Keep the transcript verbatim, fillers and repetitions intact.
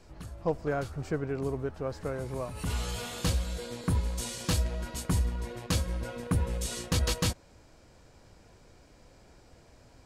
hopefully I've contributed a little bit to Australia as well.